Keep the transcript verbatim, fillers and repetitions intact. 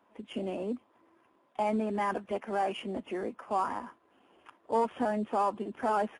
that you need and the amount of decoration that you require. Also involved in price